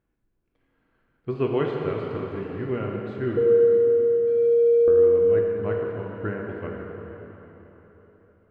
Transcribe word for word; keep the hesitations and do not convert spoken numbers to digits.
This is a voice test of the U M two or, uh, mic microphone preamplifier.